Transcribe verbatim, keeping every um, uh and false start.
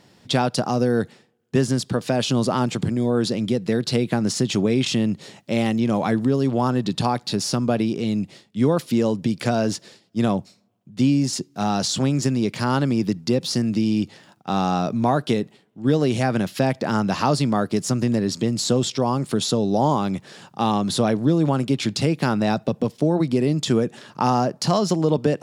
Reach out to other business professionals, entrepreneurs, and get their take on the situation. And, you know, I really wanted to talk to somebody in your field because, you know, these uh, swings in the economy, the dips in the uh, market really have an effect on the housing market, something that has been so strong for so long. Um, so I really want to get your take on that. But before we get into it, uh, tell us a little bit